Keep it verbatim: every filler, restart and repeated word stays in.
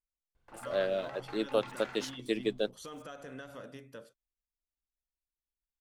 آه، هتلاقيه بتقعد تفتش كتير جدا. خصوصا بتاعت النفق دي، التف...